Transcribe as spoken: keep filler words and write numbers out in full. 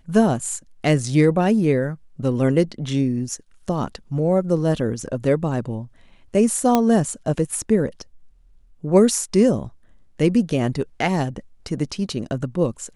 Thus, as year by year the learned Jews thought more of the letters of their Bible, they saw less of its spirit. Worse still, they began to add to the teaching of the books